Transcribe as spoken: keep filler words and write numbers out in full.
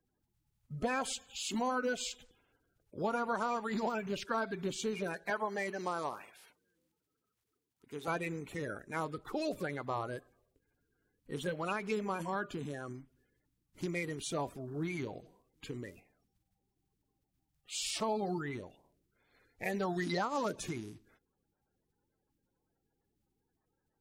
best, smartest, whatever, however you want to describe the decision I ever made in my life. Because I didn't care. Now, the cool thing about it is that when I gave my heart to him, he made himself real to me. So real. And the reality